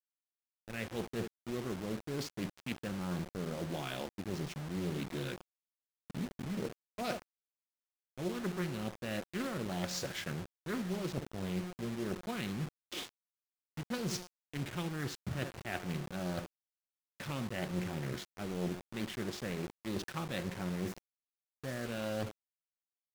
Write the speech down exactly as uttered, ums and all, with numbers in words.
And I hope that whoever wrote this, they keep them on for a while, because it's really good. But I want to bring up that in our last session, there was a point when we were playing, because encounters kept happening, uh, combat encounters, I will make sure to say, it was combat encounters that, uh,